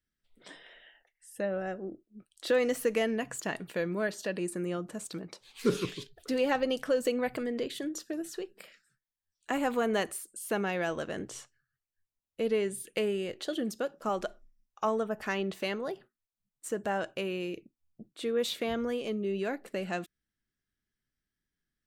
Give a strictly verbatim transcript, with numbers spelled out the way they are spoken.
So uh, join us again next time for more studies in the Old Testament. Do we have any closing recommendations for this week? I have one that's semi-relevant. It is a children's book called All of a Kind Family. It's about a Jewish family in New York. They have